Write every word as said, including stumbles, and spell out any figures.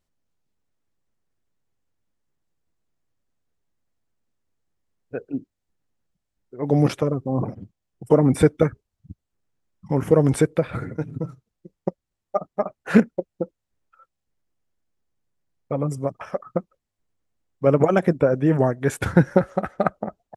هجوم مشترك اه. الفورة من ستة. هو الفورة من ستة. خلاص بقى. ما انا بقول لك انت قديم وعجزت.